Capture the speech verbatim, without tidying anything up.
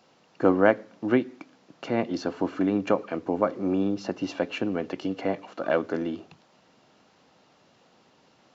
geriatric care is a fulfilling job and provides me satisfaction when taking care of the elderly